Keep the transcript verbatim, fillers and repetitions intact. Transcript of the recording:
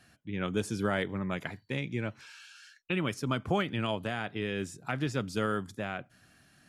you know, this is right. When I'm like, I think, you know, anyway, so my point in all that is I've just observed that